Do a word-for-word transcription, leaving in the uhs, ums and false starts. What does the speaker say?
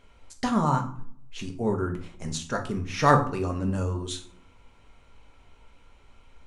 "Stop!" she ordered, and struck him sharply on the nose.